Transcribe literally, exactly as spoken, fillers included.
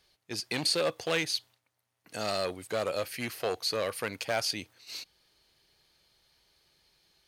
is IMSA a place? Uh, we've got a, a few folks. Uh, our friend Cassie